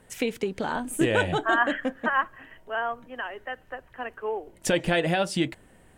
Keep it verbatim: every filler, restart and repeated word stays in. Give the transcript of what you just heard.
fifty plus. Yeah. uh, well, you know, that's that's kind of cool. So, Kate, how's your